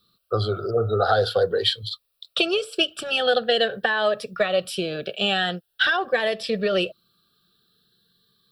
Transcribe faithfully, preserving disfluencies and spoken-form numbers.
Those are, those are the highest vibrations. Can you speak to me a little bit about gratitude and how gratitude really